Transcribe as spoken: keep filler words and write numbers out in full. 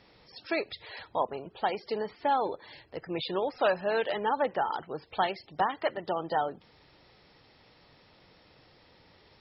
stripped while being placed in a cell. The Commission also heard another guard was placed back at the Don Dale